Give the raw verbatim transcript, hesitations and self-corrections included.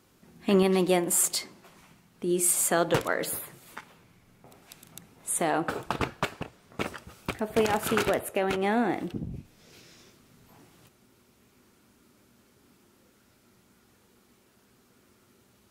hanging against these cell doors. So hopefully I'll see what's going on.